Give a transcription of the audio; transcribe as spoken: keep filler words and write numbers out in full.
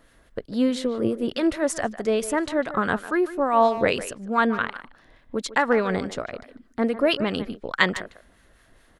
But usually the interest of the day centered on a free-for-all race of one mile, which everyone enjoyed, and a great many people entered.